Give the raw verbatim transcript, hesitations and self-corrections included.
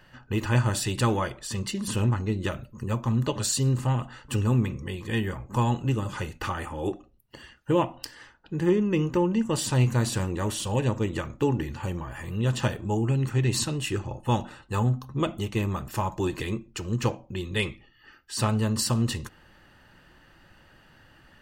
你睇下四周圍，成千上萬嘅人，有咁多嘅鮮花，仲有明媚嘅陽光，呢個係太好。佢話佢令到呢個世界上有所有嘅人都聯繫埋喺一齊，無論佢哋身處何方，有乜嘢嘅文化背景、種族、年齡，山恩深情。